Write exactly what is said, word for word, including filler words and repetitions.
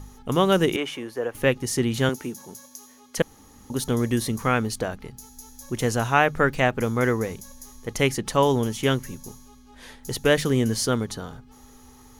Among other issues that affect the city's young people, Temple focused on reducing crime in Stockton, which has a high per capita murder rate that takes a toll on its young people, especially in the summertime.